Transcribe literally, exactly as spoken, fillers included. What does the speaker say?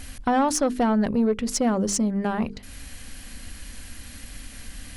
I also found that we were to sail the same night.